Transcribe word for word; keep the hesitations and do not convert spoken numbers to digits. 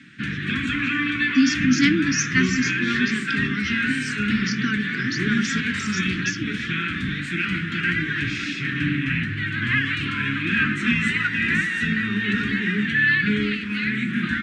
Disposem d'escasses proves arqueològiques i històriques de la seva existència.